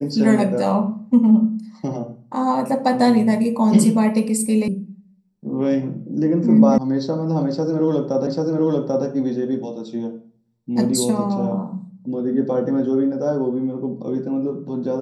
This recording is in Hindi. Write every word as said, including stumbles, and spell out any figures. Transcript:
अच्छा लुढ़क लगा। जाओ। हाँ। हाँ मतलब पता नहीं था कि कौन सी पार्टी किसके लिए। वही। लेकिन फिर हम्म। बाद हमेशा मतलब हमेशा से मेरे को लगता था हमेशा से मेरे को लगता था कि बीजेपी बहुत अच्छी है। मोदी अच्छा। बहुत अच्छा है। मोदी की पार्टी में जो भी नेता है वो भी मेरे को अभी तक मतलब बहुत ज्यादा